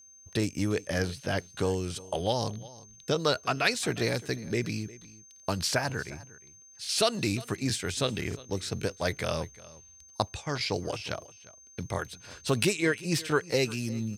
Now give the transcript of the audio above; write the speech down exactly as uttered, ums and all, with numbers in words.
update you as that goes along. Then the, a nicer day, I think, maybe on Saturday. Sunday, for Easter Sunday, looks a bit like a, a partial washout in parts. So get your Easter egging